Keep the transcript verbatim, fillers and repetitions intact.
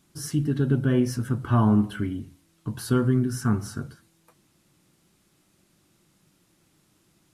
Seated at the base of a palm tree, observing the sunset.